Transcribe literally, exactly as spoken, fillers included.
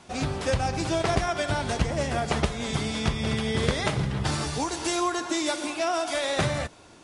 उड़ती उड़ती अखियां गए